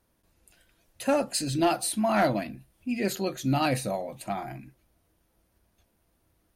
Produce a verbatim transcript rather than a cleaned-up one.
Tux is not smiling, he just looks nice all the time.